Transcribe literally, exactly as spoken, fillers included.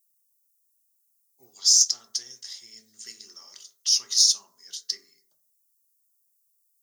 O Stadydd Hen Faelor troesom i'r de.